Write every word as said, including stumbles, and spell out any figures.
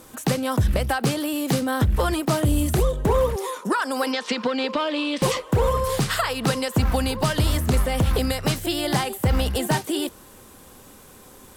Then you better believe him, a pony police. Run when you see pony police. Hide when you see pony police. Me say, he make me feel like say me is a thief.